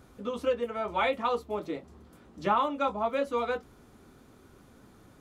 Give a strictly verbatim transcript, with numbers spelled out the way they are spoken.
दूसरे दिन वह व्हाइट हाउस पहुंचे, जहां उनका भव्य स्वागत